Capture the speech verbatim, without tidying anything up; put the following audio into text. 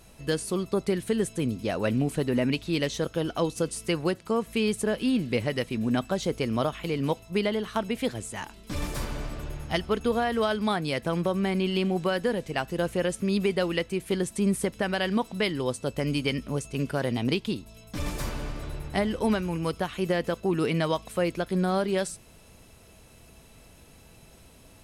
ضد السلطة الفلسطينية. والموفد الأمريكي للشرق الأوسط ستيف ويتكوف في إسرائيل بهدف مناقشة المراحل المقبلة للحرب في غزة. البرتغال وألمانيا تنضمان لمبادرة الاعتراف الرسمي بدولة فلسطين سبتمبر المقبل وسط تنديد واستنكار أمريكي. الأمم المتحدة تقول إن وقف إطلاق النار يص